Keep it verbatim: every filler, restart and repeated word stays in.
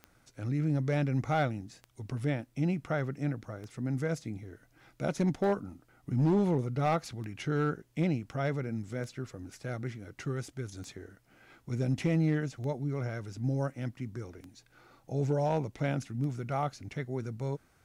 and leaving abandoned pilings will prevent any private enterprise from investing here. That's important. Removal of the docks will deter any private investor from establishing a tourist business here. Within ten years, what we will have is more empty buildings. Overall, the plans to remove the docks and take away the boat